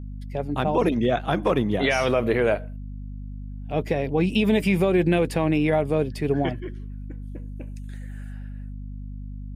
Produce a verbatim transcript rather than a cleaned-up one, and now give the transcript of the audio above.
Kevin I'm voting yeah. I'm voting yes. Yeah, I would love to hear that. Okay. Well, even if you voted no, Tony, you're outvoted two to one.